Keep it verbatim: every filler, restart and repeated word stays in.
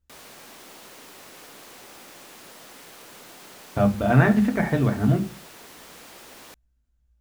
طب انا عندي فكره حلوه، احنا ممكن